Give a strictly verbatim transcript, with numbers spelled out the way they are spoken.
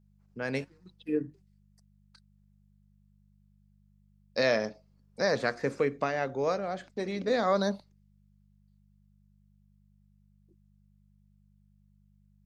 Não é nem permitido. É, é, já que você foi pai agora, eu acho que seria ideal, né?